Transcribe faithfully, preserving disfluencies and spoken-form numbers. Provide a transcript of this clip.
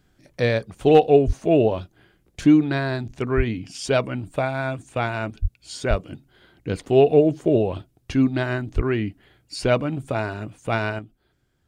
at four oh four, two nine three, seven five five seven. That's four oh four, two nine three, seven five five seven.